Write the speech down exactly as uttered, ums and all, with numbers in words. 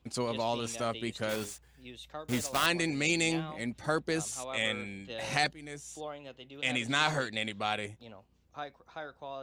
So of all this stuff because he's finding meaning now, and purpose um, however, and happiness, that they do and he's not hurting anybody. You know, high, higher quality.